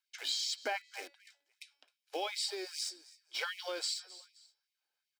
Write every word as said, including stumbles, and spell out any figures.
respected voices, journalists,